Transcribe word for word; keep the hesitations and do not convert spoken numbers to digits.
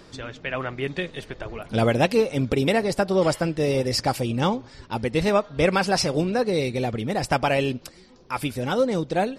Se espera un ambiente espectacular. La verdad que en primera, que está todo bastante descafeinado, apetece ver más la segunda que, que la primera. Hasta para el aficionado neutral